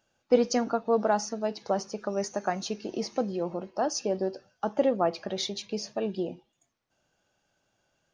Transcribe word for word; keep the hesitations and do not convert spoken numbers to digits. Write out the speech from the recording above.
Перед тем как выбрасывать пластиковые стаканчики из-под йогурта, следует отрывать крышечки с фольги.